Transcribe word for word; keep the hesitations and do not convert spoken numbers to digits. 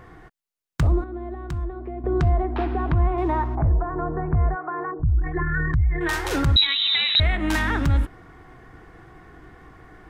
Tómame la mano que tú eres cosa buena. El pano te quiero para sobre la arena. No te arena, no.